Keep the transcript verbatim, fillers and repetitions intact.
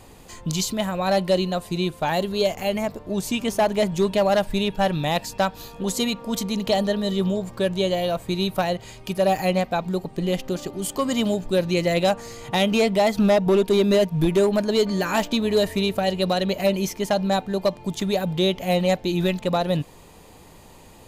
जिसमें हमारा Garena free fire भी है। एंड यहाँ पे उसी के साथ गैस जो कि हमारा फ्री फायर मैक्स था उसे भी कुछ दिन के अंदर में रिमूव कर दिया जाएगा फ्री फायर की तरह। एंड यहाँ पे आप लोग को प्ले स्टोर से उसको भी रिमूव कर दिया जाएगा। एंड ये गैस मैं बोलूँ तो ये मेरा वीडियो मतलब ये लास्ट ही वीडियो है फ्री फायर के बारे में। एंड इसके साथ मैं आप लोग को कुछ भी अपडेट एंड यहाँ पे इवेंट के बारे में